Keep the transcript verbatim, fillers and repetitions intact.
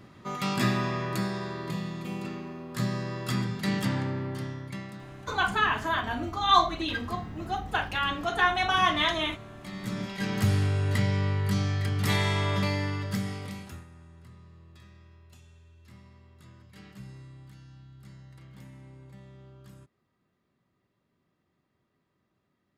รักษาขนาดนั้นมึงก็เอาไปดิมึงก็มึงก็จัดการมึงก็จ้างแม่บ้านนะไง